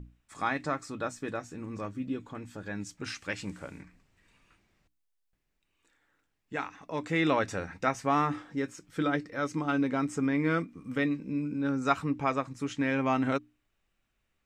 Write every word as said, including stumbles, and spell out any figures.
Freitag, sodass wir das in unserer Videokonferenz besprechen können. Ja, okay Leute, das war jetzt vielleicht erstmal eine ganze Menge. Wenn eine Sache, ein paar Sachen zu schnell waren, hört